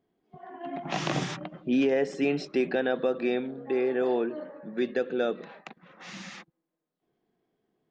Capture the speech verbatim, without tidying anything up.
He has since taken up a game day role with the club.